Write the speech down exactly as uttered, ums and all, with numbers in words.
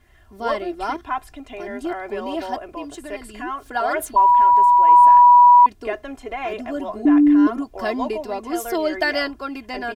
Loaded Tree Pops containers are available in both a six count or a twelve count display set. Get them today at Wilton dot com or local retailer near you.